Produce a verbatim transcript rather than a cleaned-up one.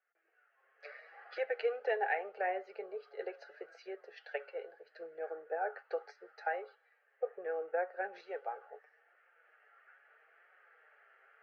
Hier beginnt eine eingleisige, nicht elektrifizierte Strecke in Richtung Nürnberg, Dotzenteich und Nürnberg Rangierbahnhof.